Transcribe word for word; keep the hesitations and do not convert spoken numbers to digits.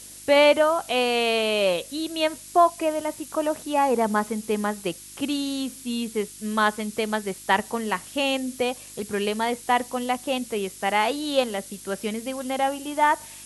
Pero, eh, y mi enfoque de la psicología era más en temas de crisis, es más en temas de estar con la gente, el problema de estar con la gente y estar ahí en las situaciones de vulnerabilidad